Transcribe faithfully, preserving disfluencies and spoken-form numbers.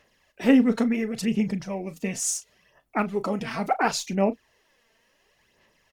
hey, we're coming in, we're taking control of this, and we're going to have astronaut